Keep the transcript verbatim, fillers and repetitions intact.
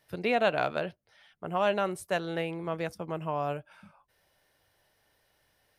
funderar över. Man har en anställning, man vet vad man har.